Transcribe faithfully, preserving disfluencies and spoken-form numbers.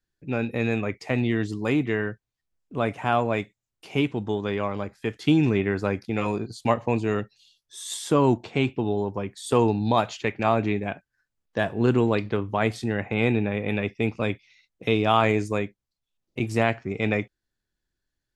and then and then like ten years later, like how like capable they are, like fifteen liters, like, you know, smartphones are so capable of like so much technology that that little like device in your hand. And I and I think like A I is like exactly. And I